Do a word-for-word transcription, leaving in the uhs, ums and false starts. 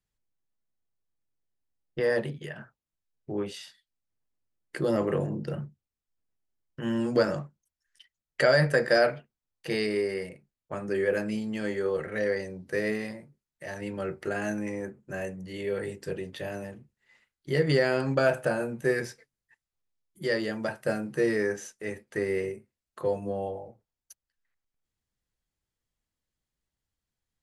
¿Qué haría? Uy, qué buena pregunta. Mm, bueno, cabe destacar que cuando yo era niño yo reventé Animal Planet, Nat Geo, History Channel y habían bastantes y habían bastantes este como